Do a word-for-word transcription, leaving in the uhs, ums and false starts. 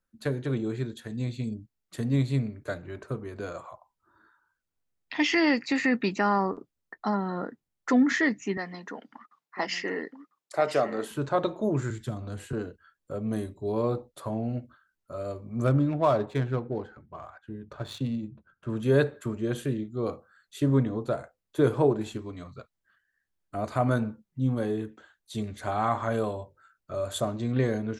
这个这个游戏的沉浸性沉浸性感觉特别的好。它是就是比较呃中世纪的那种吗？还是？它讲的是它的故事讲的是呃美国从呃文明化的建设过程吧，就是它西主角主角是一个西部牛仔，最后的西部牛仔，然后他们因为警察还有呃赏金猎人的